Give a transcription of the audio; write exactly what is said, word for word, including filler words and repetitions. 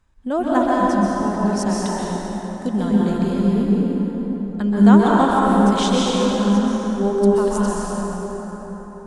Lord Lackington's partners out. Good night, Lady Emily. And without offering to shake hands, walked past her.